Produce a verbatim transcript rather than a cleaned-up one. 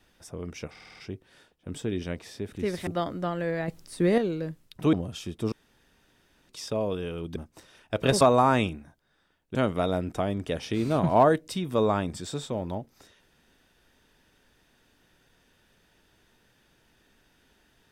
Ça va me chercher. J'aime ça, les gens qui sifflent. C'est vrai, dans, dans le actuel. Oui, moi, je suis toujours... qui sort euh, au début. Après oh. ça, Line. Là, un Valentine caché. Non, Artie Valine, c'est ça son nom.